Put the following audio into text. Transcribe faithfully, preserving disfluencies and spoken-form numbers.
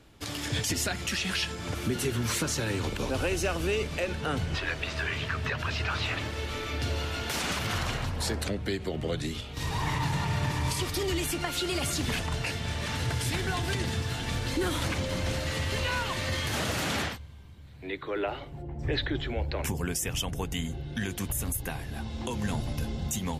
C'est ça que tu cherches? Mettez-vous face à l'aéroport. Réservé N un. C'est la piste de l'hélicoptère présidentiel. C'est trompé pour Brody. Surtout ne laissez pas filer la cible. Cible en vue. Non. Non. Nicolas, est-ce que tu m'entends? Pour le sergent Brody, le doute s'installe. Homeland, dimanche.